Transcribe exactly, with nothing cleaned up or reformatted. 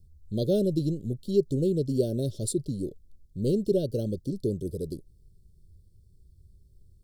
மகாநதியின் முக்கிய துணை நதியான ஹசுதியோ மேந்திரா கிராமத்தில் தோன்றுகிறது.